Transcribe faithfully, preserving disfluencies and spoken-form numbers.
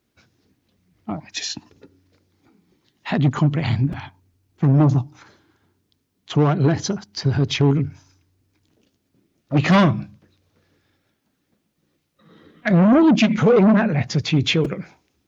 I just, how do you comprehend that? For a mother to write a letter to her children. We can't. And what would you put in that letter to your children?